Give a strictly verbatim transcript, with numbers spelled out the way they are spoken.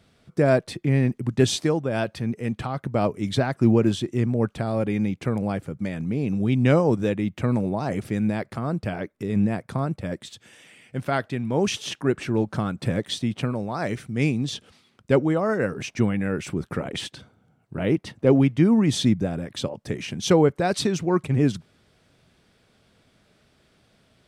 that and distill that and, and talk about exactly what does immortality and eternal life of man mean. We know that eternal life in that contact in that context, in fact, in most scriptural contexts, eternal life means that we are heirs, joint heirs with Christ, right? That we do receive that exaltation. So if that's his work and his